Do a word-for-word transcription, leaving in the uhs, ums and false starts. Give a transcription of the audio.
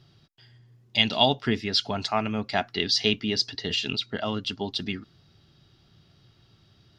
And all previous Guantanamo captives' habeas petitions were eligible to be